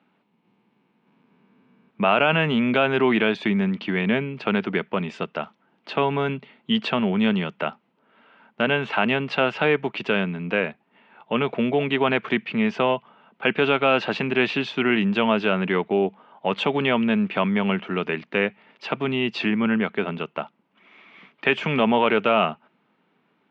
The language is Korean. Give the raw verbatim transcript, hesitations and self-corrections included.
말하는 인간으로 일할 수 있는 기회는 전에도 몇 번 있었다. 처음은 이천오 년이었다. 나는 사 년차 사회부 기자였는데 어느 공공기관의 브리핑에서 발표자가 자신들의 실수를 인정하지 않으려고 어처구니 없는 변명을 둘러댈 때 차분히 질문을 몇 개 던졌다. 대충 넘어가려다